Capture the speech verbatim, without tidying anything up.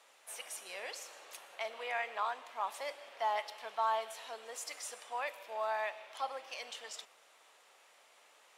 six years, and we are a non-profit that provides holistic support for public interest